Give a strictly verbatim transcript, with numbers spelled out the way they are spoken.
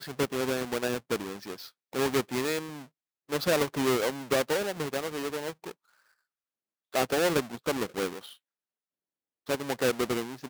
siempre tiene también buenas experiencias. Como que tienen, no sé, a los que yo, a todos los mexicanos que yo conozco, a todos les gustan los juegos. O sea, como que desde pequeño